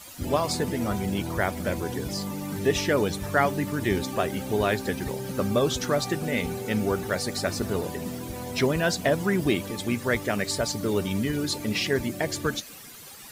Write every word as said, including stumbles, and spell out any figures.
while sipping on unique craft beverages. This show is proudly produced by Equalize Digital, the most trusted name in WordPress accessibility. Join us every week as we break down accessibility news and share the experts